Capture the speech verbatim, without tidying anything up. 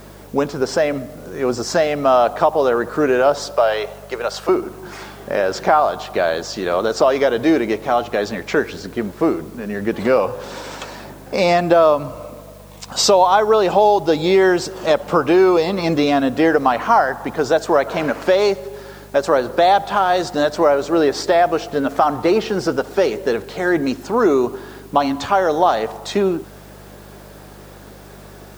went to the same, it was the same uh, couple that recruited us by giving us food as college guys. You know, that's all you got to do to get college guys in your church is to give them food, and you're good to go. And um, so I really hold the years at Purdue in Indiana dear to my heart, because that's where I came to faith, that's where I was baptized, and that's where I was really established in the foundations of the faith that have carried me through my entire life to